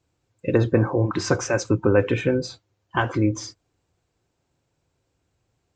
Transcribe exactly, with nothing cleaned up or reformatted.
It has been home to successful politicians, athletes.